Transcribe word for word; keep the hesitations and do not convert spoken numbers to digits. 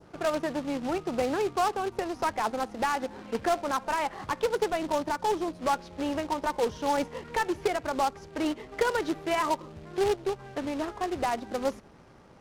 Para você dormir muito bem, não importa onde seja a sua casa, na cidade, no campo, na praia, aqui você vai encontrar conjuntos box spring, vai encontrar colchões, cabeceira para box spring, cama de ferro, tudo da melhor qualidade para você.